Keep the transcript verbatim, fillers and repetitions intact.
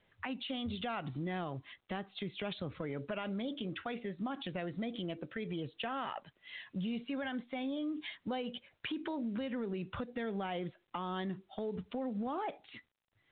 I changed jobs. No, that's too stressful for you. But I'm making twice as much as I was making at the previous job. Do you see what I'm saying? Like, people literally put their lives on hold for what?